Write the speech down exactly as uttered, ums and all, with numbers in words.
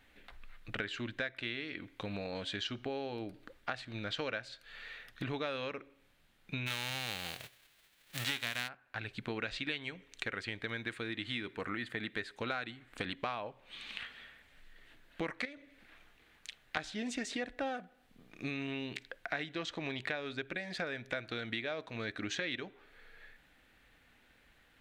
Resulta que, como se supo hace unas horas, el jugador no llegará al equipo brasileño, que recientemente fue dirigido por Luis Felipe Scolari, Felipao. ¿Por qué? A ciencia cierta, mmm, hay dos comunicados de prensa, de, tanto de Envigado como de Cruzeiro,